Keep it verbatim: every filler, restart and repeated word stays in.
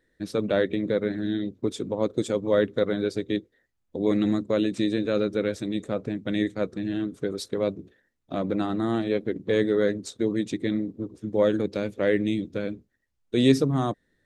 सब डाइटिंग कर रहे हैं, कुछ बहुत कुछ अवॉइड कर रहे हैं, जैसे कि वो नमक वाली चीज़ें ज़्यादातर ऐसे नहीं खाते हैं, पनीर खाते हैं, फिर उसके बाद बनाना या फिर एग वेग्स जो भी चिकन बॉइल्ड होता है, फ्राइड नहीं होता है। तो ये सब हाँ